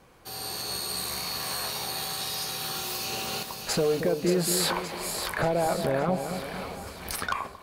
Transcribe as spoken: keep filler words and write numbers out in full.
So we've got these cut out now.